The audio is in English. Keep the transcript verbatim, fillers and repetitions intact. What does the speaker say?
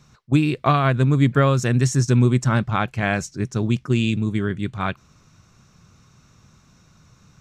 We are the Movie Bros, and this is the Movie Time Podcast. It's a weekly movie review podcast.